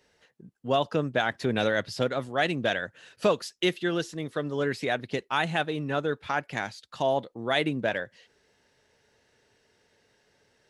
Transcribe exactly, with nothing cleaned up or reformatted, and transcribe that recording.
Welcome back to another episode of Writing Better. Folks, if you're listening from The Literacy Advocate, I have another podcast called Writing Better.